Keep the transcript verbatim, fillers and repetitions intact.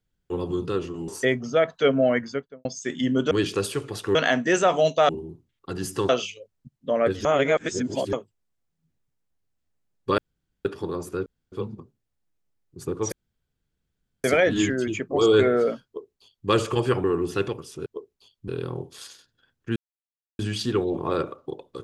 Pour l'avantage, ou- Exactement, exactement. C'est, il me donne oui, je t'assure parce que un désavantage à distance, dans la vie. Ah, regarde, c'est bon. bah, il prendra un step. C'est d'accord? C'est C'est vrai, tu, tu ouais, penses ouais. que Bah, je confirme, le sniper, c'est mais, euh, plus utile en,